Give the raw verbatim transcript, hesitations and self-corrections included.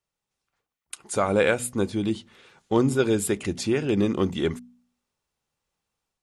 Zuallererst natürlich unsere Sekretärinnen und die Empfänger